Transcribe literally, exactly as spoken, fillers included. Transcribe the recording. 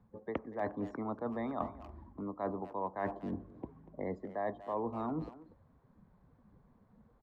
Vou pesquisar aqui em cima também, ó. No caso eu vou colocar aqui é, cidade Paulo Ramos.